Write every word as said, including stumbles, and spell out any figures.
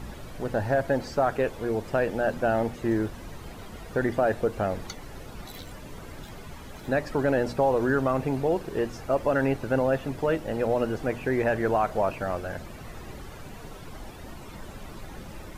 with a half inch socket, we will tighten that down to thirty-five foot-pounds. Next, we're going to install the rear mounting bolt. It's up underneath the ventilation plate, and you'll want to just make sure you have your lock washer on there.